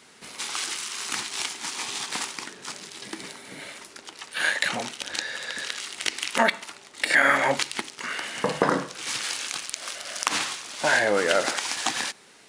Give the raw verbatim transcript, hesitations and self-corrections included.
Come on. Come on. There we go.